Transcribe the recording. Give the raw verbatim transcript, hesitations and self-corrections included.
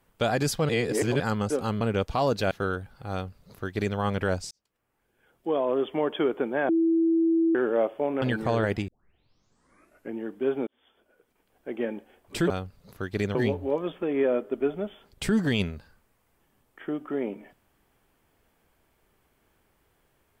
But I just want to, I'm, I'm wanted to apologize for uh, for getting the wrong address. Well, there's more to it than that. Your uh, phone number. And your caller I D. And your business, again. True. Uh, for getting the so green. What was the uh, the business? True Green. True Green.